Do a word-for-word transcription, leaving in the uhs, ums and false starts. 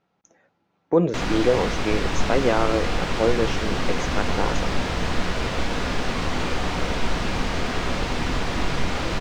Bundesliga und spielte zwei Jahre in der polnischen Ekstraklasa.